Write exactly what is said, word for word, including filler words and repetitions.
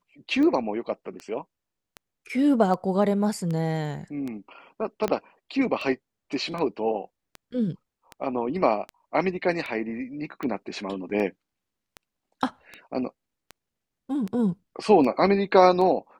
キューバも良かったですよ。キューバ憧れますね。うん。たただ、キューバ入ってしまうと、うん。あの、今、アメリカに入りにくくなってしまうので、あ、あの、うんうん。そうな、アメリカの